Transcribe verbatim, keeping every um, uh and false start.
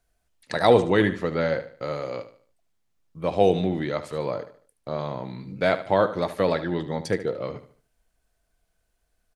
like I was waiting for that uh the whole movie. I feel like um that part because I felt like it was gonna take a, a